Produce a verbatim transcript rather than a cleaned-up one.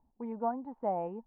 Were you going to say